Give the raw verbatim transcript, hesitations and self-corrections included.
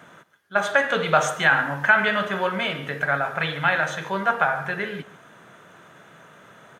L'aspetto di Bastiano cambia notevolmente tra la prima e la seconda parte del libro.